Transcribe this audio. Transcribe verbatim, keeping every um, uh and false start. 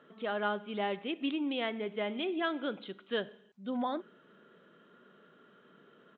arazilerde bilinmeyen nedenle yangın çıktı. Duman